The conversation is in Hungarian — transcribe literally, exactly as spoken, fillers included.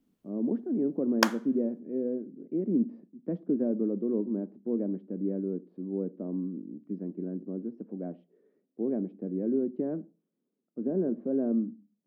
A mostani önkormányzat ugye érint testközelből a dolog, mert polgármesteri jelölt voltam tizenkilencben, az Összefogás polgármesteri jelöltje. Az ellenfelem